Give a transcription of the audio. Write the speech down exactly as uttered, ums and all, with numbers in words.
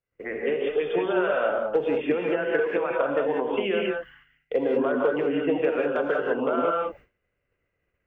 Eh, es, es una posición ya creo que bastante conocida. En el marco ellos dicen que renta personal,